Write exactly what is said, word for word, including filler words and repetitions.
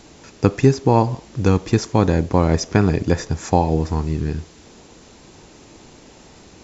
the P S four the P S four that I bought I spent like less than four hours on it man